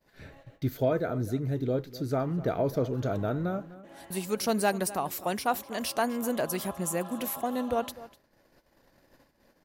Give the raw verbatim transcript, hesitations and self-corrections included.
Die Freude am Singen hält die Leute zusammen, der Austausch untereinander. Also ich würde schon sagen, dass da auch Freundschaften entstanden sind. Also ich habe eine sehr gute Freundin dort.